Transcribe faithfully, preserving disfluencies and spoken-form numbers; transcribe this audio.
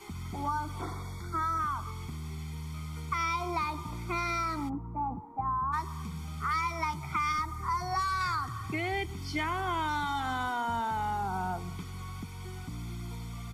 was half. I like ham, said George. I like ham a lot. Good job.